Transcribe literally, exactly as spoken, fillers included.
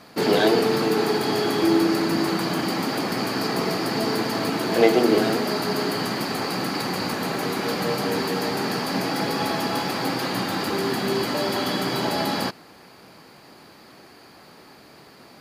Bilang anything bilang